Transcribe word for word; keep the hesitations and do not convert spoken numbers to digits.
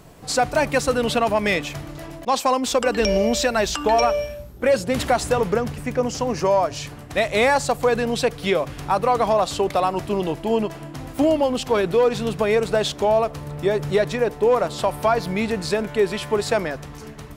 Se atrai aqui essa denúncia novamente. Nós falamos sobre a denúncia na escola Presidente Castelo Branco, que fica no São Jorge. Né? Essa foi a denúncia aqui, ó. A droga rola solta lá no turno noturno, fumam nos corredores e nos banheiros da escola e a, e a diretora só faz mídia dizendo que existe policiamento.